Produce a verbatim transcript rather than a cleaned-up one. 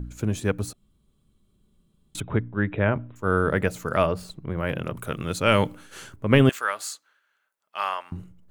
finish the episode. Just a quick recap for, I guess, for us. We might end up cutting this out, but mainly for us. Um,